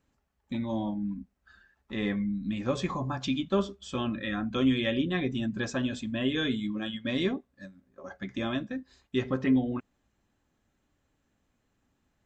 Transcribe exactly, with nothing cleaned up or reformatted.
Tengo mm, eh, mis dos hijos más chiquitos son eh, Antonio y Alina, que tienen tres años y medio y un año y medio, eh, respectivamente. Y después tengo